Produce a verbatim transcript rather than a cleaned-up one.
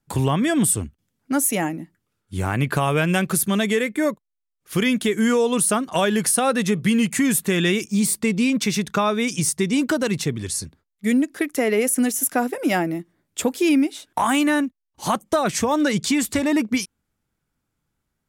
Kullanmıyor musun? Nasıl yani? Yani kahvenden kısmına gerek yok. Frink'e üye olursan aylık sadece bin iki yüz T L'ye istediğin çeşit kahveyi istediğin kadar içebilirsin. Günlük kırk T L'ye sınırsız kahve mi yani? Çok iyiymiş. Aynen. Hatta şu anda iki yüz T L'lik bir...